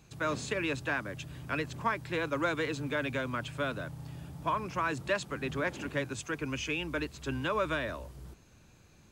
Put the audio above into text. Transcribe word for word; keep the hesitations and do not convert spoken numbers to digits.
spells serious damage, and it's quite clear the rover isn't going to go much further. Pond tries desperately to extricate the stricken machine, but it's to no avail.